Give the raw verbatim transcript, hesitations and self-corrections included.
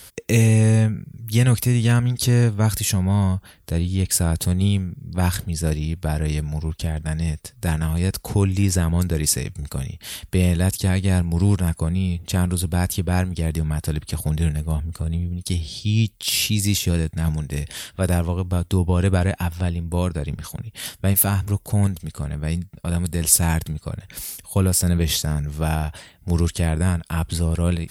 یه نکته دیگه هم این که وقتی شما داری یک ساعت و نیم وقت میذاری برای مرور کردنت، در نهایت کلی زمان داری سیو میکنی، به علت که اگر مرور نکنی چند روز بعد که برمیگردی و مطالبی که خوندی رو نگاه میکنی میبینی که هیچ چیزی یادت نمونده و در واقع دوباره برای اولین بار داری میخونی و این فهم رو کند میکنه و این آدمو دل سرد میکنه. خلاصه نوشتن و مرور کردن ابزارهای